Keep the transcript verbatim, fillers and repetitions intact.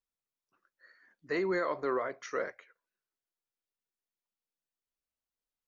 They were on the right track.